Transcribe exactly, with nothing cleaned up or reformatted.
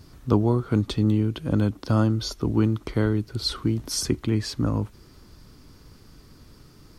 The war continued, and at times the wind carried the sweet, sickly smell of